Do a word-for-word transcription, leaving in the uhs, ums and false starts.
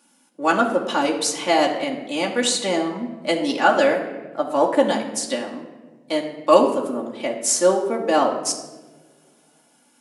One of the pipes had an amber stem and the other a vulcanite stem, and both of them had silver belts.